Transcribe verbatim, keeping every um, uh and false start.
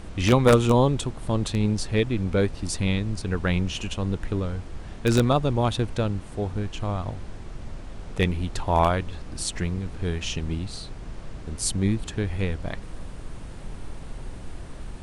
Jean Valjean took Fantine's head in both his hands and arranged it on the pillow, as a mother might have done for her child. Then he tied the string of her chemise and smoothed her hair back.